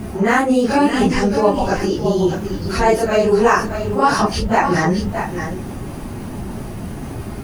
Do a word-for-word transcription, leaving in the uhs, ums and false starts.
หน้านี้ก็เห็นทำตัวปกติดีใครจะไปรู้ล่ะว่าเขาคิดแบบนั้น